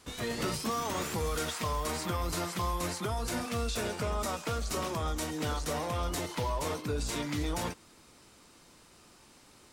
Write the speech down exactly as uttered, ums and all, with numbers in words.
Ты снова куришь, снова слезы, снова слезы на щеках. А ты ждала меня, ждала, не холод до семи утра.